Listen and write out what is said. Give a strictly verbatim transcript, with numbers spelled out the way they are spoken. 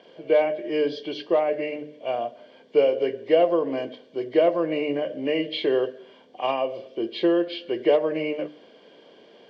that is describing uh, the, the government, the governing nature of the church, the governing